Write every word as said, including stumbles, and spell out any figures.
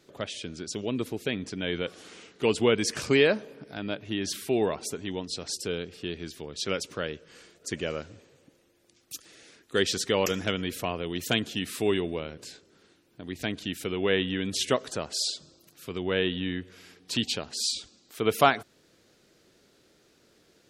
questions. It's a wonderful thing to know that God's word is clear and that he is for us, that he wants us to hear his voice. So let's pray together. Gracious God and Heavenly Father, we thank you for your word. And we thank you for the way you instruct us, for the way you teach us, for the fact